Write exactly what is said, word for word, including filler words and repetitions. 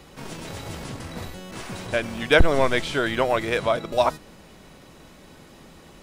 And you definitely want to make sure you don't want to get hit by the block.